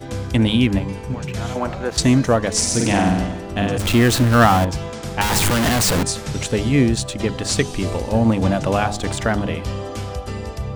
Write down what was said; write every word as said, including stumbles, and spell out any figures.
In the evening, Morgiana went to the same druggists again, and with tears in her eyes, asked for an essence which they used to give to sick people only when at the last extremity.